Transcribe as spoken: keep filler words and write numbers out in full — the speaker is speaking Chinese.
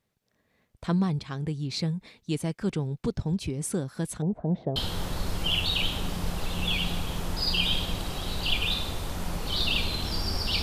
他漫长的一生也在各种不同角色和层层生活。